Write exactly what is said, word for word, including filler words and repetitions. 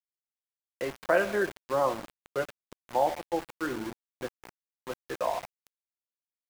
A Predator drone equipped with multiple crews lifted off.